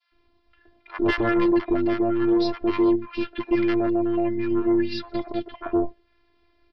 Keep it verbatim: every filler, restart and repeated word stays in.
Apparemment, le point d'abandon s'est produit pour soutenir l'amendement numéro huit cent trente-trois.